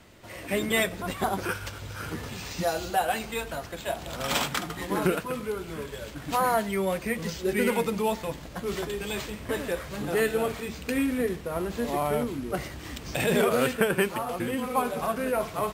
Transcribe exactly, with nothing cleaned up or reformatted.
Häng med på den. Jag lär han inte veta, han ska köra. Fan Johan, kan du inte styra? Jag kunde fått en då så. Det är låter ju styr lite, annars är det så kul. Han vill bara styra.